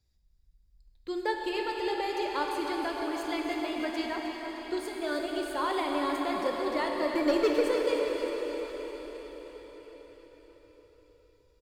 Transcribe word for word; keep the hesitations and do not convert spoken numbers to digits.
तुं'दा केह् मतलब ऐ जे आक्सीजन दा कोई सलैंडर नेईं बचे दा? तुस ञ्याणे गी साह् लैने आस्तै जद्दोजैह्द करदे नेईं दिक्खी सकदे?